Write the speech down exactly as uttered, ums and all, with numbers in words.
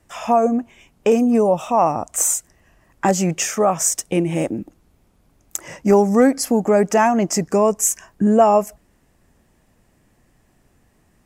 home in your hearts as you trust in him. Your roots will grow down into God's love